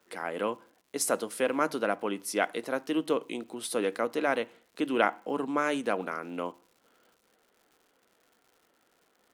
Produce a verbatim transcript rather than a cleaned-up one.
Cairo, è stato fermato dalla polizia e trattenuto in custodia cautelare che dura ormai da un anno.